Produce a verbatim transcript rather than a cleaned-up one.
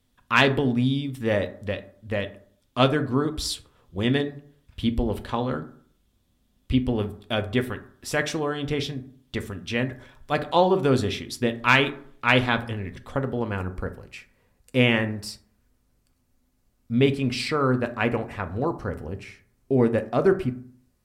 I believe that that that other groups, women, people of color, people of, of different sexual orientation, different gender, like all of those issues, that I I have an incredible amount of privilege. And making sure that I don't have more privilege or that other people